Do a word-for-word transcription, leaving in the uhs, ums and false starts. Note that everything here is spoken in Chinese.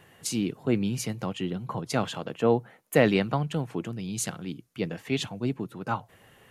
即会明显导致人口较少的州在联邦政府中的影响力变得非常微不足道。